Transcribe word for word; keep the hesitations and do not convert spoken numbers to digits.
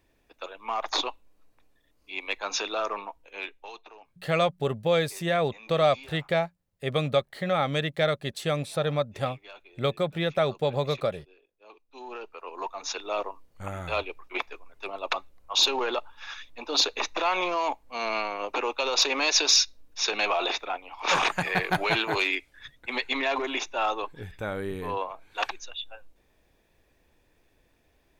ଖେଳ ପୂର୍ବ ଏସିଆ, ଉତ୍ତର ଆଫ୍ରିକା ଏବଂ ଦକ୍ଷିଣ ଆମେରିକାର କିଛି ଅଂଶରେ ମଧ୍ୟ ଲୋକପ୍ରିୟତା ଉପଭୋଗ କରେ। Se me va el extraño, porque vuelvo y, y, me, y me hago el listado. Está bien. O, la pizza ya.